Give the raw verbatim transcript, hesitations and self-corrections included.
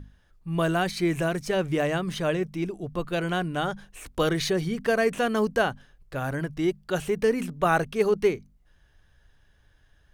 मला शेजारच्या व्यायामशाळेतील उपकरणांना स्पर्शही करायचा नव्हता कारण ते कसेतरीच बारके होते.